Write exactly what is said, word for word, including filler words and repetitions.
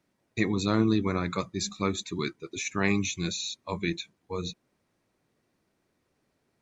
It was only when I got this close to it that the strangeness of it was